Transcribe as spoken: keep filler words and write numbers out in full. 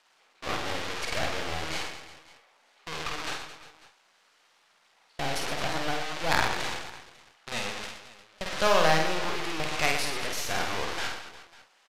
Tai sitä vähän laittaa jäällä. Niin. Että tolleen niinku itsekkäisyydessään mulla.